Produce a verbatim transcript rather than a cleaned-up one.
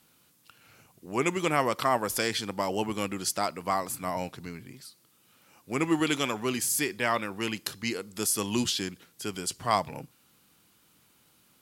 When are we going to have a conversation about what we're going to do to stop the violence in our own communities? When are we really going to really sit down and really be the solution to this problem?